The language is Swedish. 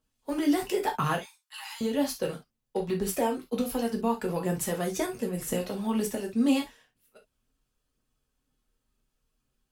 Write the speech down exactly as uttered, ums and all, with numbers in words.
Hon blir lätt lite arg, höjer rösten och blir bestämd. Och då faller jag tillbaka och vågar inte säga vad jag egentligen vill säga. Utan hon håller istället med.